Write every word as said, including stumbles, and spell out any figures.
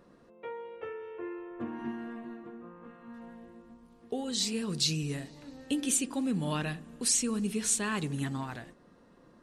Hoje é o dia em que se comemora o seu aniversário, minha nora.